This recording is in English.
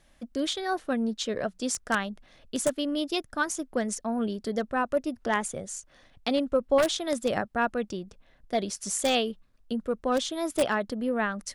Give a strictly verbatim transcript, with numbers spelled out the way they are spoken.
Institutional furniture of this kind is of immediate consequence only to the propertied classes, and in proportion as they are propertied, that is to say, in proportion as they are to be ranked